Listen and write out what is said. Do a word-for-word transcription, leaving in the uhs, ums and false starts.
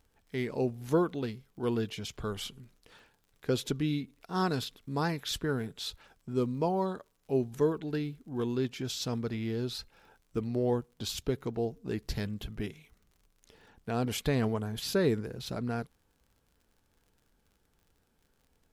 a overtly religious person. Because to be honest, my experience, the more overtly religious somebody is, the more despicable they tend to be. Now understand, when I say this, I'm not